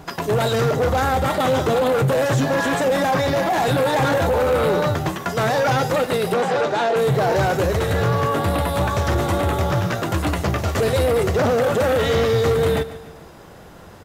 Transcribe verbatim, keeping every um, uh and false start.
ìwàlẹ̀ òkú bá bá pàwọn pẹ̀lú òtò ṣùgbọ́n ṣe ìyàwó ilé bẹ́ẹ̀ ló yà lóko náírà kò ní ìjọsìn kárí ìjàre abẹ́ni pẹ̀lú ìjọ́jọ́ yìí.